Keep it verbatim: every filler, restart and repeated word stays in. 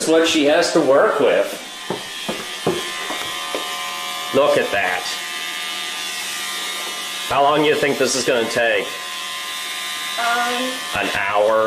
That's what she has to work with. Look at that. How long do you think this is going to take? Um, An hour?